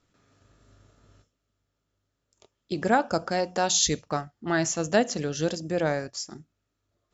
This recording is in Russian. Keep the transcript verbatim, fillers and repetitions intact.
игра какая то ошибка мои создатели уже разбираются